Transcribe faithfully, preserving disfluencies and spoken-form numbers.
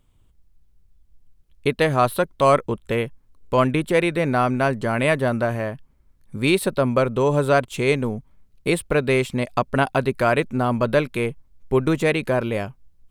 ਇਤਿਹਾਸਕ ਤੌਰ ਉੱਤੇ ਪੌਂਡੀਚੇਰੀ ਦੇ ਨਾਮ ਨਾਲ ਜਾਣਿਆ ਜਾਂਦਾ ਹੈ, ਵੀਹ ਸਤੰਬਰ ਦੋ ਹਜ਼ਾਰ ਛੇ ਨੂੰ ਇਸ ਪ੍ਰਦੇਸ਼ ਨੇ ਆਪਣਾ ਅਧਿਕਾਰਿਤ ਨਾਮ ਬਦਲ ਕੇ ਪੁਡੁਚੇਰੀ ਕਰ ਲਿਆ।